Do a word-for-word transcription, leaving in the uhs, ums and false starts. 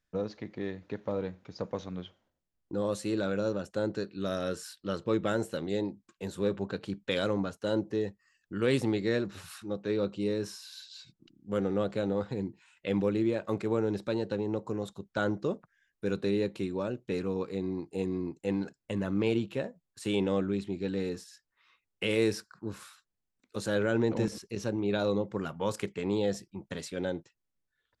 La verdad es que qué, qué padre que está pasando eso. No, sí, la verdad, bastante. Las, las boy bands también en su época aquí pegaron bastante. Luis Miguel, pf, no te digo, aquí es, bueno, no acá, ¿no? En, en Bolivia, aunque bueno, en España también no conozco tanto, pero te diría que igual, pero en, en, en, en América, sí, no, Luis Miguel es, es, uf, o sea, realmente Un- es, es admirado, ¿no? Por la voz que tenía, es impresionante.